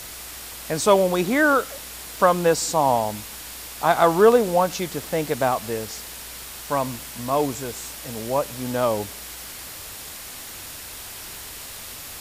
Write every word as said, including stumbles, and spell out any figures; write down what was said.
And so when we hear from this psalm, I, I really want you to think about this from Moses and what you know.